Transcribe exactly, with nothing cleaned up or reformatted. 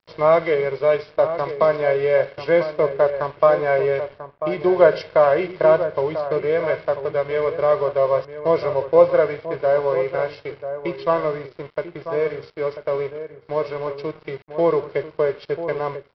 snage, jer zaista kampanja je žestoka, kampanja je i dugačka i kratka u isto vrijeme, tako da mi je evo drago da vas možemo pozdraviti, da evo i naši i članovi, simpatizeri i svi ostali možemo čuti poruke koje ćete nam